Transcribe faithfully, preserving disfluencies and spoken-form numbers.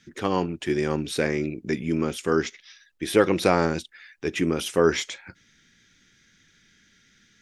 come to them saying that you must first be circumcised, that you must first